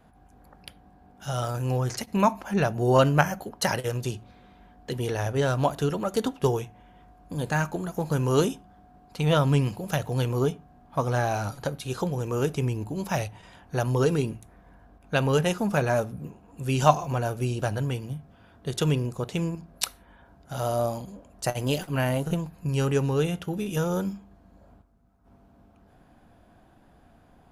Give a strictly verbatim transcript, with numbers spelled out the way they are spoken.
Ờ, ngồi trách móc hay là buồn bã cũng chả để làm gì. Tại vì là bây giờ mọi thứ cũng đã kết thúc rồi, người ta cũng đã có người mới, thì bây giờ mình cũng phải có người mới. Hoặc là thậm chí không có người mới thì mình cũng phải làm mới mình. Làm mới đấy không phải là vì họ mà là vì bản thân mình ấy. Để cho mình có thêm ờ, trải nghiệm này, có thêm nhiều điều mới thú vị hơn.